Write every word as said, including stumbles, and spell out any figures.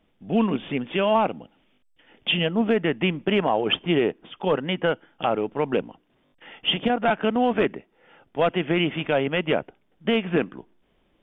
Bunul simț e o armă. Cine nu vede din prima o știre scornită are o problemă. Și chiar dacă nu o vede, poate verifica imediat. De exemplu,